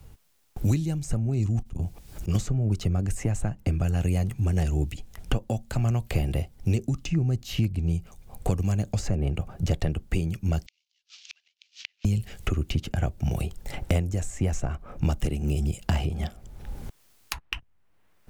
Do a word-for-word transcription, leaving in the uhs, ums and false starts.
William Samuel Ruto nosomo weche mag siasa e mbalariany ma Nairobi. To ok kamano kende, ne utiyo machiegni kod mane osenindo jatend piny ma Daniel Toroitich Arap Moi. En ja siasa ma thering'enye ahinya.